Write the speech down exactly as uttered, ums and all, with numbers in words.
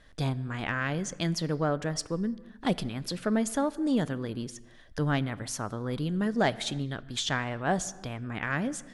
"Damn my eyes," answered a well-dressed woman. "I can answer for myself and the other ladies. Though I never saw the lady in my life, she need not be shy of us, damn my eyes.